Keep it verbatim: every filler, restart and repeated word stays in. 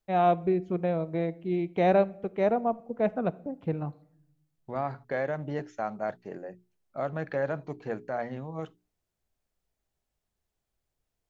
आप भी सुने होंगे कि कैरम, तो कैरम आपको कैसा लगता है खेलना? वाह, कैरम भी एक शानदार खेल है। और मैं कैरम तो खेलता ही हूँ। और